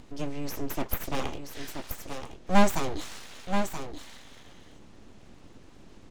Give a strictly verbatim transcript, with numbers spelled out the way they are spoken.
give you some tips today. Some tips today. Listen, listen.